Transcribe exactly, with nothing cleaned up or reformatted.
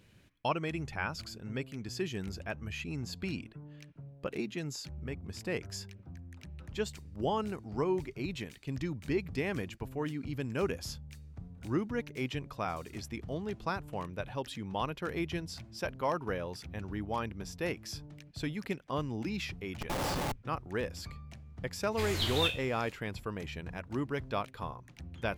automating tasks and making decisions at machine speed. But agents make mistakes. Just one rogue agent can do big damage before you even notice. Rubrik Agent Cloud is the only platform that helps you monitor agents, set guardrails, and rewind mistakes, so you can unleash agents, not risk. Accelerate your A I transformation at rubrik dot com. That's